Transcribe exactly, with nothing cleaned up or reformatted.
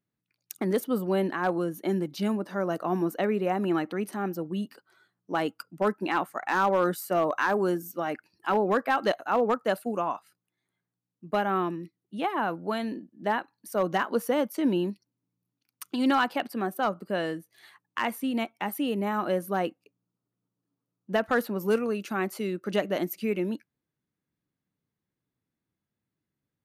And this was when I was in the gym with her like almost every day. I mean, like three times a week, like working out for hours. So I was like, I will work out that, I will work that food off. But um, yeah, when that, so that was said to me, you know, I kept to myself because I see, I see it now as like that person was literally trying to project that insecurity in me.